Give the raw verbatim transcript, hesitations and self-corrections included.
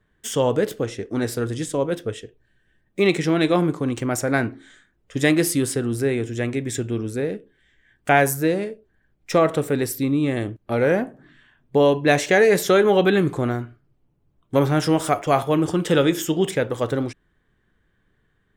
ثابت باشه، اون استراتژی ثابت باشه. اینه که شما نگاه میکنی که مثلا تو جنگ سی و سه روزه یا تو جنگ بیست و دو روزه غزه چهار تا فلسطینی آره با لشکر اسرائیل مقابله میکنن و مثلا شما خ... تو اخبار میخونید تل آویو سقوط کرد به خاطر مش...